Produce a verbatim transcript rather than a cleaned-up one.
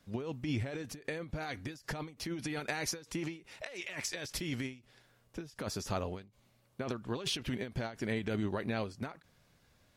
will be headed to Impact this coming Tuesday on Access T V, A X S T V, to discuss his title win. Now, the relationship between Impact and A E W right now is not